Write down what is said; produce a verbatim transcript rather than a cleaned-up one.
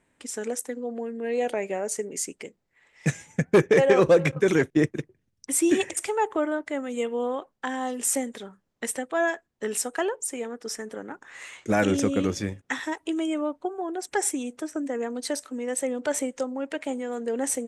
Quizás las tengo muy, muy arraigadas en mi psique. Pero ¿O a qué te refieres? sí, es que me acuerdo que me llevó al centro. Está para el Zócalo, se llama tu centro, ¿no? Claro, el Zócalo, Y, sí. ajá, y me llevó como unos pasillitos donde había muchas comidas. Había un pasillito muy pequeño donde una señora